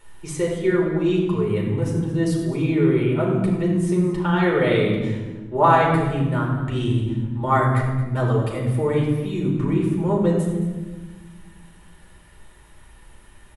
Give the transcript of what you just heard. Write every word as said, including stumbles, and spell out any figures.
He sat here weakly and listened to this weary, unconvincing tirade. Why could he not be Mark Mellowken for a few brief moments?